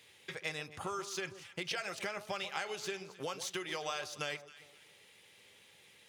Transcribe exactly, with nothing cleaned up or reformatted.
and in person. Hey, John, it was kind of funny. I was in one studio last night,